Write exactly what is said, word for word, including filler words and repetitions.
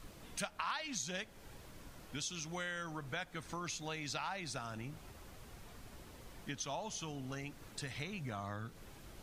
to Isaac. This is where Rebekah first lays eyes on him. It's also linked to Hagar